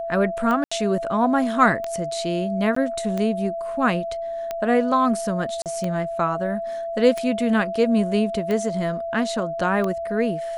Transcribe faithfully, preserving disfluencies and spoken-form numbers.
"I would promise you with all my heart," said she, "never to leave you quite, but I long so much to see my father, that if you do not give me leave to visit him, I shall die with grief."